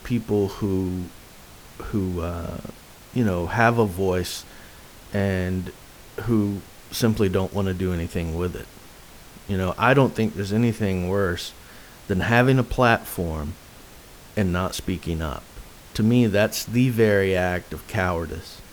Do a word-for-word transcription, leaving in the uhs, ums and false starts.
people who who uh, you know, have a voice and who simply don't want to do anything with it. You know, I don't think there's anything worse than having a platform and not speaking up. To me, that's the very act of cowardice.